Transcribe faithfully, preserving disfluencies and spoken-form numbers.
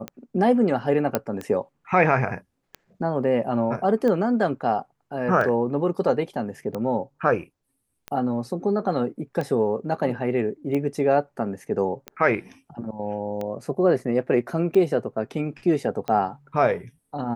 内部には入れなかったんですよ。はいはいはい。なので、あの、はい、ある程度何段か、えーと、はい、登ることはできたんですけども、はい、あのそこの中の一箇所、中に入れる入り口があったんですけど、はい、あのそこがですね、やっぱり関係者とか研究者とか、はい、あ